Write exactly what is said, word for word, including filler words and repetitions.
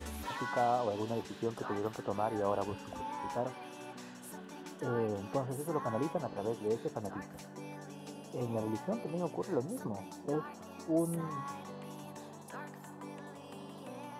o alguna decisión que tuvieron que tomar y ahora buscan justificar. Eh, entonces eso lo canalizan a través de ese fanatismo. En la religión también ocurre lo mismo. Es un